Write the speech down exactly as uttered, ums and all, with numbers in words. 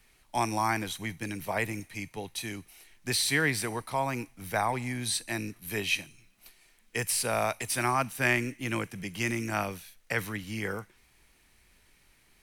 online as we've been inviting people to this series that we're calling Values and Vision. It's uh, it's an odd thing, you know, at the beginning of every year,